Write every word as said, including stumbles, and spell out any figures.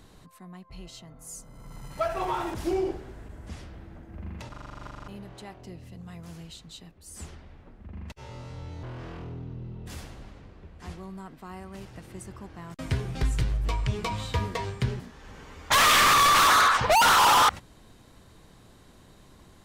For my patients. Vai tomar no cu! Main objective in my relationships. I will not violate the physical boundaries of the issue.